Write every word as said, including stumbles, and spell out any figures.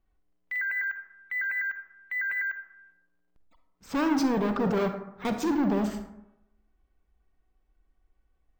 さんじゅうろくどはちぶです。